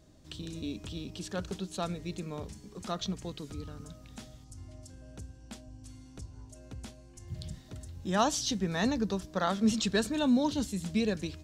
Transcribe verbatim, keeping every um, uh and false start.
ki, ki, ki skratka tudi sami vidimo, kakšno pot ovira. Ne. Jaz, če bi mene kdo vprašal, mislim, če bi jaz imela možnost izbire, bi jih